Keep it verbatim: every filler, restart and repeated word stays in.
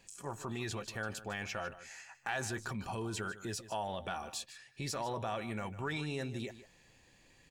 for, for me is what Terrence Blanchard as a composer is all about. He's all about, you know, bringing in the